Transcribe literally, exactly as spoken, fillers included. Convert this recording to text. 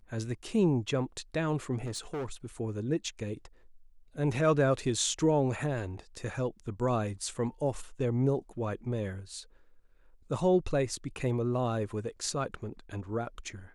as the king jumped down from his horse before the lych gate and held out his strong hand to help the brides from off their milk-white mares. The whole place became alive with excitement and rapture.